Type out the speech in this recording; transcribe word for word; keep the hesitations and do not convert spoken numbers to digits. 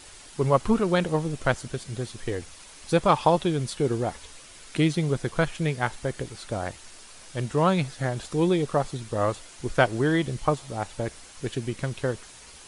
When Wapooda went over the precipice and disappeared, Zeppa halted and stood erect, gazing with a questioning aspect at the sky, and drawing his hand slowly across his brows with that wearied and puzzled aspect which had become characteristic.